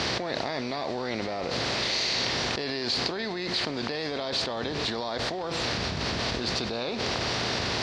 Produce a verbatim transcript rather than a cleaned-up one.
point, I am not worrying about it. It is three weeks from the day that I started. July fourth is today.